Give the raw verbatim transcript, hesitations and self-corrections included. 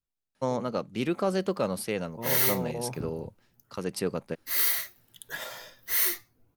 のなんかビル風とかのせいなのかわかんないですけど、風強かったり。